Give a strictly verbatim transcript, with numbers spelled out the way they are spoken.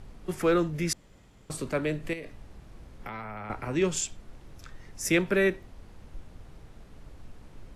fueron dispuestos totalmente a, a Dios. Siempre